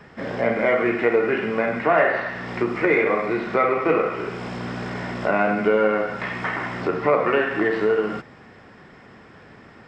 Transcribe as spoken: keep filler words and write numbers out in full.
And every television man tries to play on this gullibility. And uh, the public is a